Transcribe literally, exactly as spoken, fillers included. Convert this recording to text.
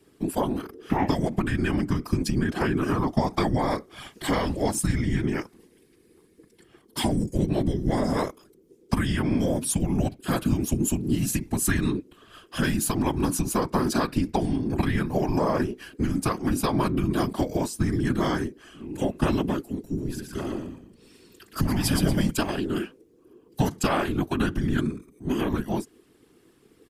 ผู้ฟังอะแต่ว่าประเด็นเนี่ยมันเกิดขึ้นจริงในไทยนะฮะแล้วก็แต่ว่าทางออสเตรเลียเนี่ยเขาออกมาบอกว่าเตรียมมอบส่วนลดค่าเทอมสูงสุด ยี่สิบเปอร์เซ็นต์ ให้สำหรับนักศึกษาต่างชาติที่ต้องเรียนออนไลน์เนื่องจากไม่สามารถเดินทางเข้าออสเตรเลียได้เพราะการระบาดของโควิด สิบเก้า คือไม่ใช่ว่าไม่จ่ายนะก็จ่ายแล้วก็ได้ไปเรียนมหาลัยออส